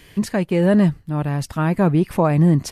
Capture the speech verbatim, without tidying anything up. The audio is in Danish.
Mennesker i gaderne, når der er strejker, og vi ikke får andet end